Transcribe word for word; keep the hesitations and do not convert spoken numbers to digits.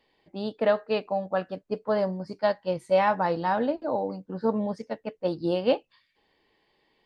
Y creo que con cualquier tipo de música que sea bailable o incluso música que te llegue,